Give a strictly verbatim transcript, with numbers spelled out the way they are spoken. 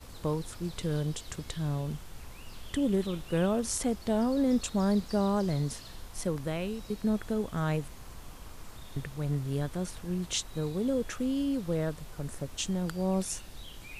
Both returned to town. Two little girls sat down and twined garlands, so they did not go either. And when the others reached the willow tree where the confectioner was,